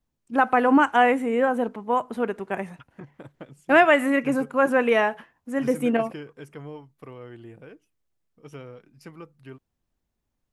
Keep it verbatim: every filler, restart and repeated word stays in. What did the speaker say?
La paloma ha decidido hacer popó sobre tu cabeza. No Sí. me puedes decir que eso es Eso, casualidad, es el yo siempre, es destino. que, es como probabilidades. O sea, siempre lo- yo